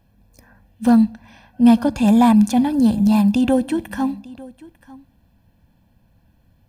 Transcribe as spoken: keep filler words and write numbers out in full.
Vâng, ngài có thể làm cho nó nhẹ nhàng đi đôi chút không?